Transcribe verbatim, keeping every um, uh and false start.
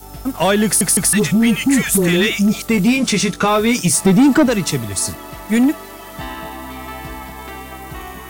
Aylık sık sık sık bin iki yüz T L istediğin çeşit kahveyi istediğin kadar içebilirsin. Günlük